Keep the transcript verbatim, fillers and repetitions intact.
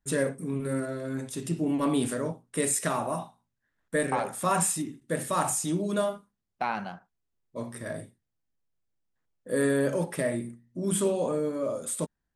c'è un, c'è tipo un mammifero che scava per Falco, farsi, per farsi una. tana, Ok. Eh, ok, uso, eh, sto